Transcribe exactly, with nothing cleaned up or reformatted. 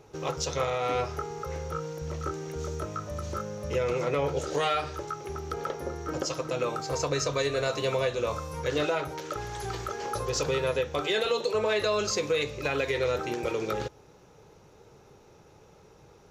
at saka yung ano, okra at saka talong. Sasabay-sabayin na natin yung mga idol, oh. Ganyan lang. Sabay-sabayin natin. Pag yan naluto ng mga idol, siyempre ilalagay na natin yung malunggay.